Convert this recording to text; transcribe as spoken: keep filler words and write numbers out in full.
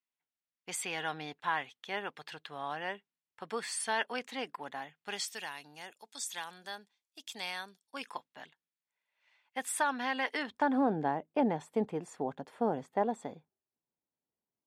Vi ser dem i parker och på trottoarer, på bussar och i trädgårdar, på restauranger och på stranden, i knän och i koppel. Ett samhälle utan hundar är nästintill svårt att föreställa sig.